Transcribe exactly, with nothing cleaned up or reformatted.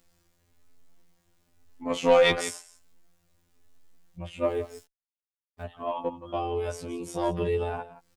مشروع إكس مشروع إكس. أنا ياسمين صابري لا